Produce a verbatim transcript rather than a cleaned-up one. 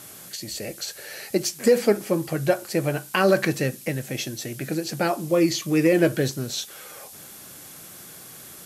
sixty-six. It's different from productive and allocative inefficiency because it's about waste within a business